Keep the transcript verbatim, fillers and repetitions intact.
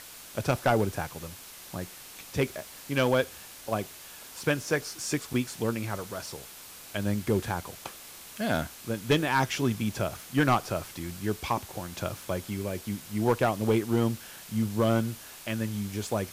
A tough guy would have tackled him. Like, take, you know what? Like, spend six six weeks learning how to wrestle, and then go tackle. Yeah. Then, then actually be tough. You're not tough, dude. You're popcorn tough. Like you, like you, you work out in the weight room, you run, and then you just like